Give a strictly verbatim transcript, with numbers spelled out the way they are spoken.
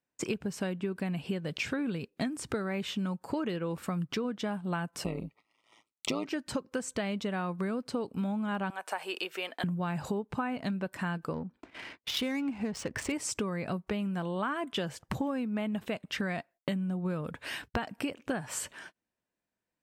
This episode, you're going to hear the truly inspirational kōrero from Georgia Latu. Georgia took the stage at our Real Talk Mō Ngā Rangatahi event in Waihopai in Chicago, sharing her success story of being the largest poi manufacturer in the world. But get this,